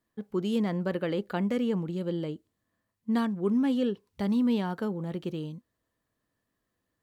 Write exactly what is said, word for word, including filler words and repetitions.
புதிய நண்பர்களை கண்டறிய முடியவில்லை. நான் உண்மையில் தனிமையாக உணர்கிறேன்.